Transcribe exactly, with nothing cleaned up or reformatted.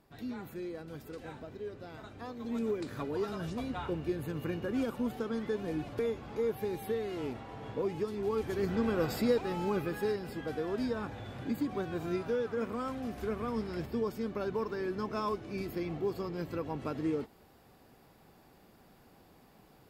quince a nuestro compatriota Andrew, el hawaiano Smith, con quien se enfrentaría justamente en el P F C. Hoy Johnny Walker es número siete en U F C en su categoría. Y sí, pues necesitó de tres rounds, tres rounds donde estuvo siempre al borde del knockout y se impuso nuestro compatriota.